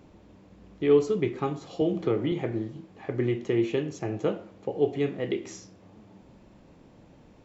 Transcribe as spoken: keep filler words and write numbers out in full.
it also becomes home to a rehabilitation centre for opium addicts